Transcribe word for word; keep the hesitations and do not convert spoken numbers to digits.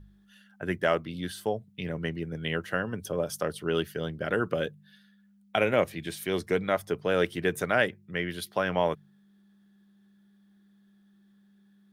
I think that would be useful, you know, maybe in the near term until that starts really feeling better. But I don't know if he just feels good enough to play like he did tonight. Maybe just play him all.